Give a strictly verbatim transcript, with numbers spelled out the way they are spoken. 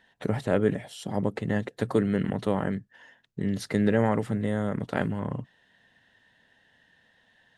تروح تقابل صحابك هناك، تاكل من مطاعم، لأن اسكندرية معروفة إن هي مطاعمها